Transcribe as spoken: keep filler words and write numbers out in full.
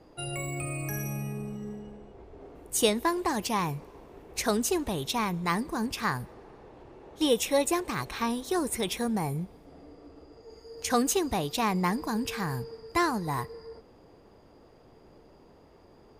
前方到站，重庆北站南广场，列车将打开右侧车门。重庆北站南广场到了。